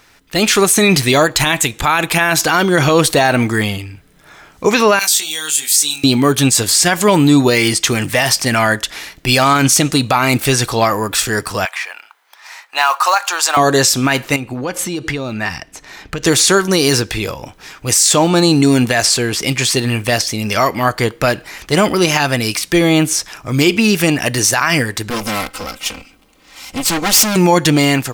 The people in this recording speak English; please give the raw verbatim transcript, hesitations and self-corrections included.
Thanks for listening to the Art Tactic Podcast. I'm your host, Adam Green. Over the last few years, we've seen the emergence of several new ways to invest in art beyond simply buying physical artworks for your collection. Now, collectors and artists might think, what's the appeal in that? But there certainly is appeal, with so many new investors interested in investing in the art market, but they don't really have any experience or maybe even a desire to build an art collection. And so we're seeing more demand for